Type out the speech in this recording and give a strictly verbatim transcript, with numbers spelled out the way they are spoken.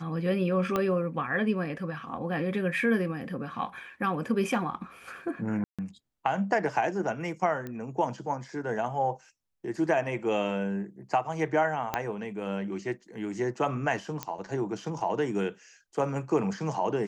啊，我觉得你又说又是玩儿的地方也特别好，我感觉这个吃的地方也特别好，让我特别向往。嗯，好像带着孩子，反正那块儿能逛吃逛吃的，然后也就在那个炸螃蟹边儿上，还有那个有些有些专门卖生蚝，它有个生蚝的一个专门各种生蚝的